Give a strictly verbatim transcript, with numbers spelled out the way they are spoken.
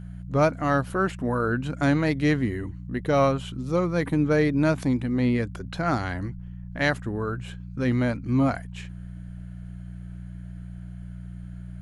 But our first words I may give you, because though they conveyed nothing to me at the time, afterwards they meant much.